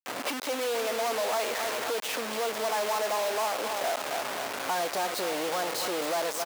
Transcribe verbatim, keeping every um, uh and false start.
continuing a normal life, which was what I wanted all along. So. All right, Doctor, you want to let us